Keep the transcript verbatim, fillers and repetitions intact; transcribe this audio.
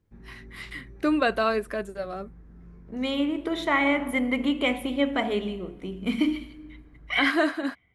तुम बताओ इसका जवाब। मेरी तो शायद जिंदगी कैसी है पहेली होती।